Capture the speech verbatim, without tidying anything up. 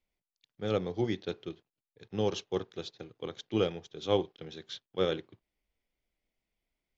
Me oleme huvitatud, et noorsportlastel oleks tulemuste saavutamiseks vajalikud